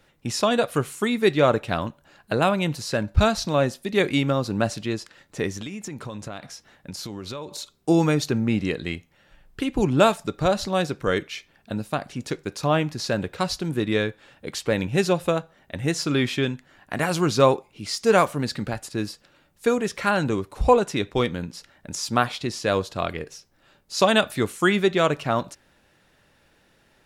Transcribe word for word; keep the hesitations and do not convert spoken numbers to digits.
He signed up for a free Vidyard account, allowing him to send personalised video emails and messages to his leads and contacts, and saw results almost immediately. People loved the personalised approach and the fact he took the time to send a custom video explaining his offer and his solution, and as a result, he stood out from his competitors, filled his calendar with quality appointments, and smashed his sales targets. Sign up for your free Vidyard account